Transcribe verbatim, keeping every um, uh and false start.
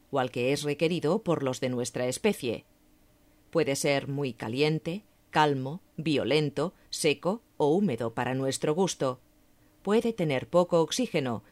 o al que es requerido por los de nuestra especie. Puede ser muy caliente, calmo, violento, seco o húmedo para nuestro gusto. Puede tener poco oxígeno